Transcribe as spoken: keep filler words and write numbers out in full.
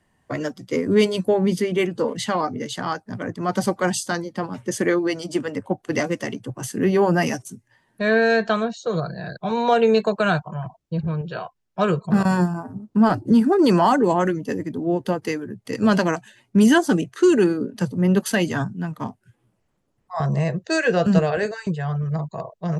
ぱいになってて、上にこう水入れるとシャワーみたいにシャーって流れて、またそこから下に溜まって、それを上に自分でコップであげたりとかするようなやつ。へえ、楽しそうだね。あんまり見かけないかな。日本じゃ。あるかうな。ん。まあ、日本にもあるはあるみたいだけど、ウォーターテーブルって。まあだから、水遊び、プールだとめんどくさいじゃん。なんか、まあね、プールだっうん。たらあれがいいんじゃん。あの、なんか、あの、